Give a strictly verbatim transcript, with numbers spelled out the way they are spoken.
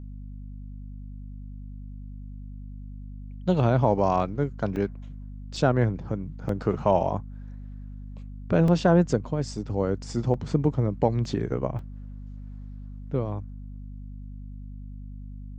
那个还好吧，那个感觉下面很很很可靠啊。不然说下面整块石头、欸，石头是不可能崩解的吧？对啊，